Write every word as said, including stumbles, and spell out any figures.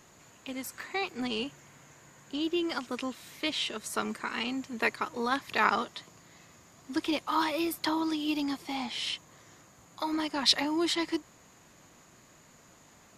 It is currently eating a little fish of some kind that got left out. Look at it. Oh, it is totally eating a fish. Oh my gosh, I wish I could...